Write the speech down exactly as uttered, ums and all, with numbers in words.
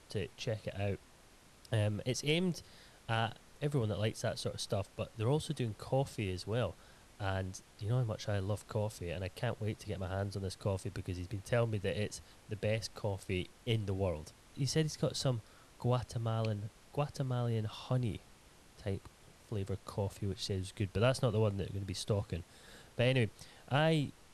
to check it out. Um, it's aimed at everyone that likes that sort of stuff, but they're also doing coffee as well. And you know how much I love coffee, and I can't wait to get my hands on this coffee because he's been telling me that it's the best coffee in the world. He said he's got some Guatemalan Guatemalan honey type flavour coffee, which says good, but that's not the one that we're going to be stocking. But anyway, I